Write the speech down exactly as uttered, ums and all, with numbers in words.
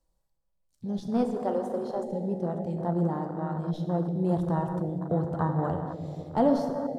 Nos, nézzük először is azt, hogy mi történt a világban, és hogy miért tartunk ott, ahol. Először,